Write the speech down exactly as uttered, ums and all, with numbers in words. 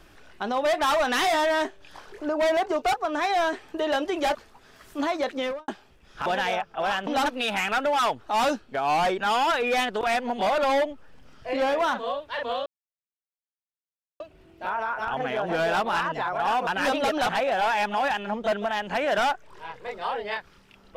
Anh đâu biết đâu, hồi nãy đi quay clip YouTube anh thấy đi lượm chiến dịch, anh thấy dịch nhiều quá. Bữa nay bữa anh thích nghi hàng lắm đúng không? Ừ. Rồi nó y gan tụi em hôm bữa luôn. Ghê quá. Đó, đó, đó, ông này ông ghê lắm anh. Đó bạn nãy thấy rồi đó, em nói anh không tin, bữa nay anh thấy rồi đó. À, mấy nhỏ rồi nha.